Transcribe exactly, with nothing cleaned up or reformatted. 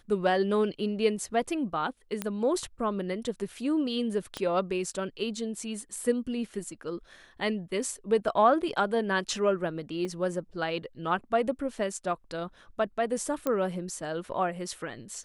The well-known Indian sweating bath is the most prominent of the few means of cure based on agencies simply physical, and this, with all the other natural remedies, was applied not by the professed doctor but by the sufferer himself or his friends.